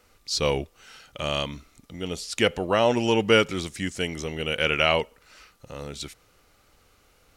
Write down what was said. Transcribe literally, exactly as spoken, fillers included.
So um, I'm going to skip around a little bit. There's a few things I'm going to edit out. Uh, there's a